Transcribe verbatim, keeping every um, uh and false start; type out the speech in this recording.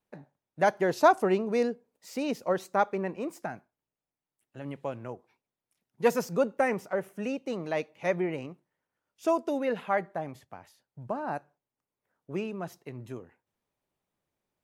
that your suffering will cease or stop in an instant. Alam niyo po, no. Just as good times are fleeting like heavy rain, so too will hard times pass. But we must endure.